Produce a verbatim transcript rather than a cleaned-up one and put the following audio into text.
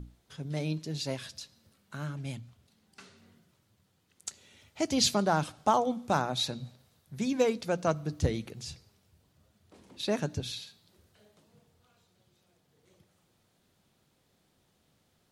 Gemeente zegt amen. Het is vandaag Palmpasen. Wie weet wat dat betekent? Zeg het eens.